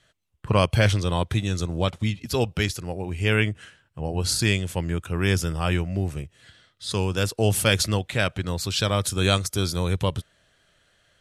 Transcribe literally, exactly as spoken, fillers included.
put our passions and our opinions on what we, it's all based on what we're hearing and what we're seeing from your careers and how you're moving. So that's all facts, no cap, you know. So shout out to the youngsters, you know, hip hop